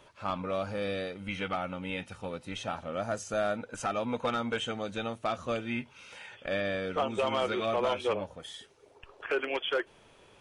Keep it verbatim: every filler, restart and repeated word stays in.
همراه ویژه برنامه انتخاباتی شهرآرا هستن. سلام میکنم به شما جناب فخاری. روز روزگار بر شما خوش. خیلی متشکرم.